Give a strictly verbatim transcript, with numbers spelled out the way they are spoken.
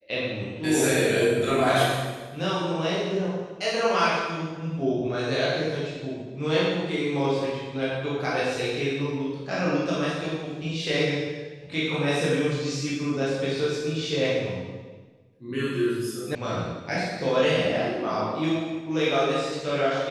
É É muito sério? É dramático? não, não é dra é dramático um um pouco, mas é a questão, tipo, não é porque mostra, tipo, não é porque o cara é cego que ele não luta, o cara luta, mas tem um povo que enxerga, porque começa a vir uns discípulos das pessoas que enxergam. Meu Deus do céu. Mano, a história é animal. E o o legal dessa história, eu acho que